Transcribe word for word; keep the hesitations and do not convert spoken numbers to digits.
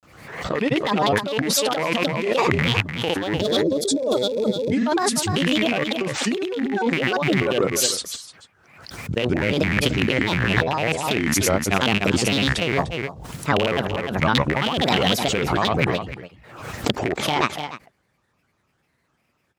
They were ready to be in all foods that's not on the same table. However, not one of them was very hungry. The poor cat